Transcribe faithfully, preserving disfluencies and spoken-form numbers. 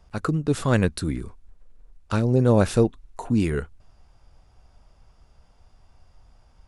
I couldn't define it to you. I only know I felt queer.